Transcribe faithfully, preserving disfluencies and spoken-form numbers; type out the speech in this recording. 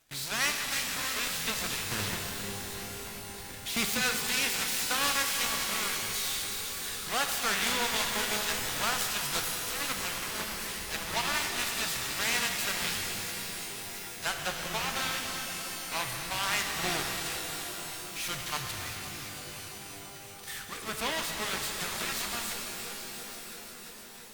examining her physically, she says these astonishing words, "Blessed are you among women, and blessed is the fruit of the womb, and why is this granted to me, that the mother of my Lord should come to me?" With those words, Elizabeth